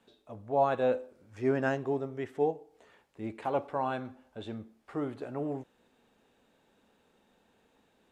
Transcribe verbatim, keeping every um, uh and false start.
a wider viewing angle than before. The Color Prime has improved and all